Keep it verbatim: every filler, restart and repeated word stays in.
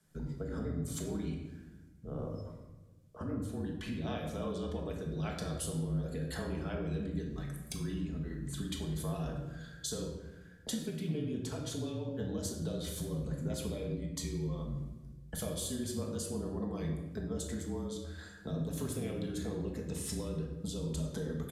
like one hundred forty, uh, one hundred forty P I. If that was up on like the blacktop somewhere, like a county highway, they'd be getting like three hundred, three twenty-five. So two fifty may be a touch low unless it does flood. Like that's what I would need to, um, if I was serious about this one or one of my investors was, uh, the first thing I would do is kind of look at the flood zones out there.